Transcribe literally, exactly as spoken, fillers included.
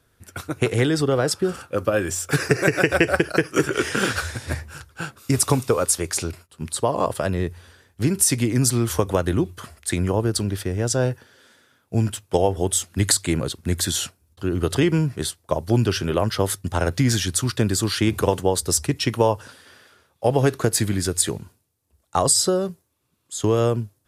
Helles oder Weißbier? Beides. Jetzt kommt der Ortswechsel. Und zwar auf eine winzige Insel vor Guadeloupe. Zehn Jahre wird es ungefähr her sein. Und da hat es nichts gegeben. Also nichts ist übertrieben. Es gab wunderschöne Landschaften, paradiesische Zustände, so schön gerade war es, dass es kitschig war. Aber halt keine Zivilisation. Außer so ein